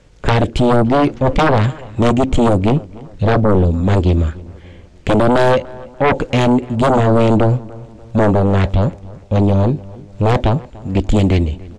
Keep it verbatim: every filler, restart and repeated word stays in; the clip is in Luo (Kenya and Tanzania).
Kar tiyo gi opira ne gitiyo gi rabolo mangima, kendo ne ok en gima wendo mondo ng'ato onyon ng'ato gi tiendene.